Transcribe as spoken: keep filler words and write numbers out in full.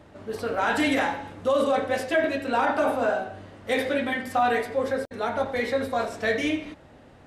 Mister Rajaya, those who are tested with lot of uh, experiments or exposures, lot of patients for study,